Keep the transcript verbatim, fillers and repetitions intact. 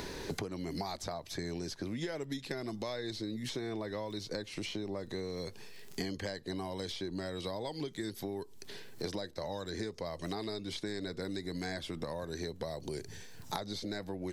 put them in my top ten list, because we got to be kind of biased, and you saying like all this extra shit like uh, impact and all that shit matters. All I'm looking for is like the art of hip-hop, and I understand that that nigga mastered the art of hip-hop, but I just never would